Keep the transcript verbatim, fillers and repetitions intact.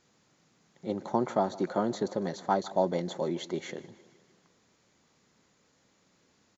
In contrast, the current system has five score bands for each station.